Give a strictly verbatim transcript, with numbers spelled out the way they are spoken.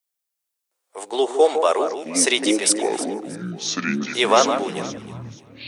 В глухом бору среди песков. Иван Бунин.